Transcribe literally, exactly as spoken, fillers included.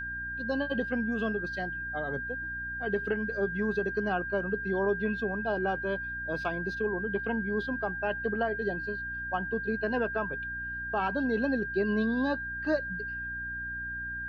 തന്നെ different views ഉണ്ട് Christianity അകത്ത്. ഡിഫറെൻറ്റ് വ്യൂസ് എടുക്കുന്ന ആൾക്കാരുണ്ട്, തിയോളജിയൻസും ഉണ്ട്, അല്ലാത്ത സയൻറ്റിസ്റ്റുകളും ഉണ്ട്. Different വ്യൂസും കമ്പാറ്റബിളായിട്ട് Genesis one two three തന്നെ വെക്കാൻ പറ്റും. അപ്പോൾ അത് നിലനിൽക്കെ നിങ്ങൾക്ക്